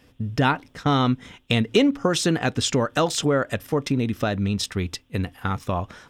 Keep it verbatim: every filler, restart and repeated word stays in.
dot com and in person at the store elsewhere at fourteen eighty-five Main Street in Athol.